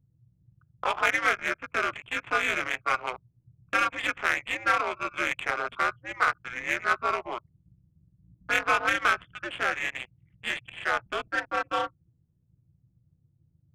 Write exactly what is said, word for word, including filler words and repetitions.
آخرین وضعیت ترافیکی سایر محورها. ترافیک سنگین در آزادراه کرج قزوین مسئولیه نظر بود. محورهای مسجد شریعتی یک صد و شصت محور